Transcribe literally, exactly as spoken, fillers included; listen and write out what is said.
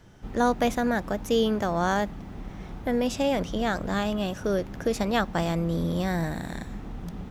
เราไปสมัครก็จริงแต่ว่ามันไม่ใช่อย่างที่อยากได้ไงคือคือฉันอยากไปอันนี้อ่ะ